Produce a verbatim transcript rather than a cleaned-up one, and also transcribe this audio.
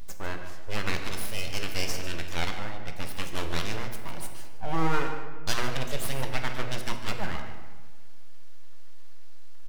where you're not going to see innovation in the category because there's no money that's exposed, or are you going to keep seeing the bigger companies go bigger?